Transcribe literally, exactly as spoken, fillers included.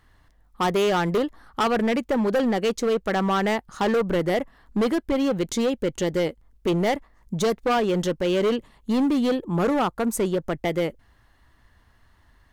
அதே ஆண்டில் அவர் நடித்த முதல் நகைச்சுவைப் படமான ஹலோ பிரதர் மிகப்பெரிய வெற்றியைப் பெற்றது, பின்னர் ஜத்வா என்ற பெயரில் இந்தியில் மறு ஆக்கம் செய்யப்பட்டது.